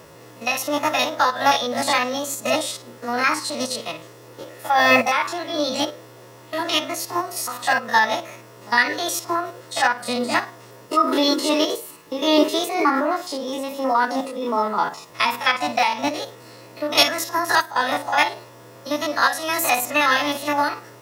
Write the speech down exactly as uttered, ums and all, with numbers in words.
Let's make a very popular Indo-Chinese dish known as chili chicken. For that you'll be needing two tablespoons of chopped garlic, one teaspoon chopped ginger, two green chilies. You can increase the number of chilies if you want it to be more hot. I've cut it diagonally. two tablespoons of olive oil. You can also use sesame oil if you want.